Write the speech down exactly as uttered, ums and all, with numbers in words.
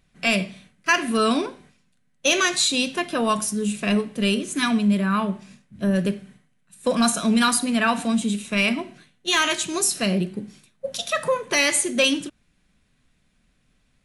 é carvão, hematita, que é o óxido de ferro três, né, o mineral, uh, de, nossa, o nosso mineral fonte de ferro, e ar atmosférico. O que que acontece dentro